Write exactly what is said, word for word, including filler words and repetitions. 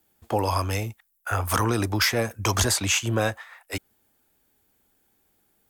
polohami v roli Libuše dobře slyšíme